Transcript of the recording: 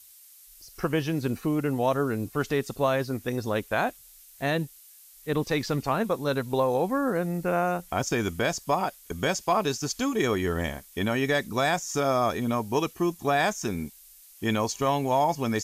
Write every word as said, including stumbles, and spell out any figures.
provisions and food and water and first aid supplies and things like that. And it'll take some time, but let it blow over. And uh, I say the best spot, the best spot is the studio you're in. You know, you got glass, uh, you know, bulletproof glass and, you know, strong walls. When they